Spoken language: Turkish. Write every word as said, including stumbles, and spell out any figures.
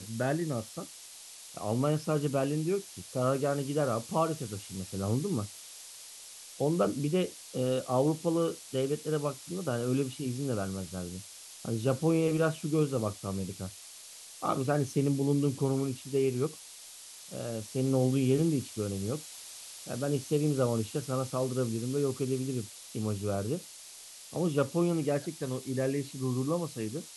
Berlin'e atsan Almanya sadece Berlin diyor ki karargahına gider abi Paris'e taşın mesela anladın mı? Ondan bir de e, Avrupalı devletlere baktığında da hani öyle bir şey izin de vermezlerdi. Hani Japonya'ya biraz şu gözle baktı Amerika. Abi hani senin bulunduğun konumun hiçbir değeri yok. E, senin olduğun yerin de hiçbir önemi yok. Ya ben istediğim zaman işte sana saldırabilirim ve yok edebilirim imajı verdi. Ama Japonya'nın gerçekten o ilerleyişi durdurulamasaydı